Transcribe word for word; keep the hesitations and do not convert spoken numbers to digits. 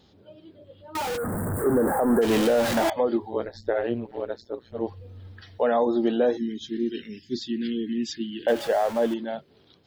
إن الحمد لله نحمده ونستعينه ونستغفره ونعوذ بالله من شرور أنفسنا ومن سيئات أعمالنا